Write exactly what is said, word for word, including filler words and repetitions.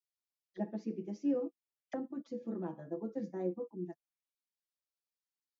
La precipitació tant pot ser formada de gotes d'aigua com de calç.